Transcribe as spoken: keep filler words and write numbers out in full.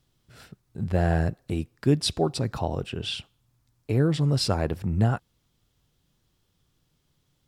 that a good sports psychologist errs on the side of not